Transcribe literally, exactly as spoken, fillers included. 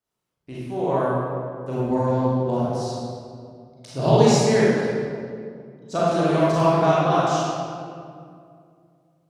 before the world was. The Holy Spirit, something that we don't talk about much.